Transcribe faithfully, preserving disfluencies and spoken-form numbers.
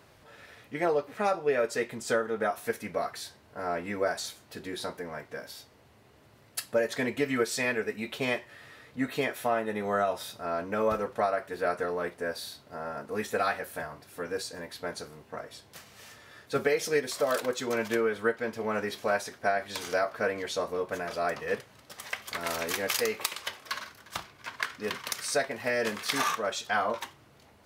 You're going to look probably, I would say, conservative, about fifty bucks uh, U S to do something like this. But it's going to give you a sander that you can't you can't find anywhere else. Uh, no other product is out there like this, uh, at least that I have found, for this inexpensive of a price. So basically, to start, what you want to do is rip into one of these plastic packages without cutting yourself open, as I did. Uh, you're going to take the second head and toothbrush out.